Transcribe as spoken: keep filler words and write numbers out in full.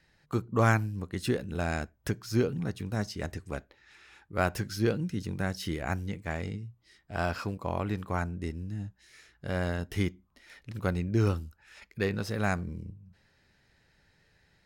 cực đoan một cái chuyện là thực dưỡng là chúng ta chỉ ăn thực vật, và thực dưỡng thì chúng ta chỉ ăn những cái à, không có liên quan đến à, thịt, liên quan đến đường. Cái đấy nó sẽ làm